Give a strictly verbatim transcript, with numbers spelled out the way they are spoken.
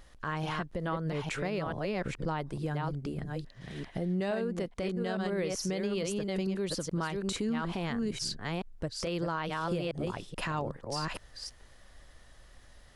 I have been on their trail, replied the young Indian, and know that they number as many as the fingers of my two hands, but they lie hid like cowards.